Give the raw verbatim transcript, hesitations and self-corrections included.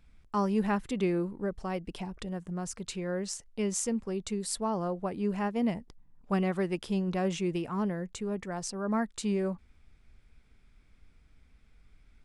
"All you have to do," replied the captain of the musketeers, "is simply to swallow what you have in it, whenever the king does you the honor to address a remark to you."